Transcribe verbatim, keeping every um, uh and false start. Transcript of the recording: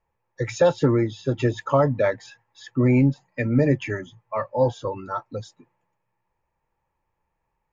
Accessories such as card decks, screens, and miniatures are also not listed.